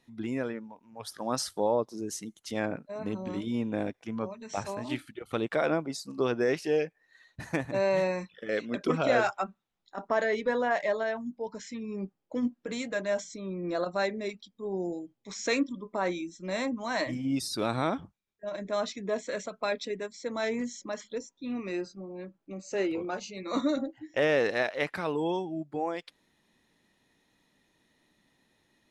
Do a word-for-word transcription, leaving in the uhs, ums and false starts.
neblina, ele mo- mostrou umas fotos assim que tinha Aham. neblina, clima Olha bastante só. frio. Eu falei, caramba, isso no Nordeste é, É, é é muito porque a, raro. a, a Paraíba ela, ela é um pouco assim comprida, né? Assim, ela vai meio que pro, pro centro do país, né? Não é? Isso, aham. Então, então acho que dessa, essa parte aí deve ser mais, mais fresquinho mesmo, né? Não sei, eu imagino. É, é, é calor, o bom é que